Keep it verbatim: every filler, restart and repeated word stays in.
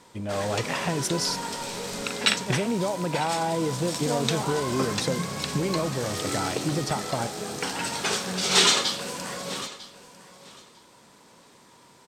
You know, like, ah, is this, is Andy Dalton the guy? Is this, you know, it's just really weird. So we know Burrow's the guy. He's a top five.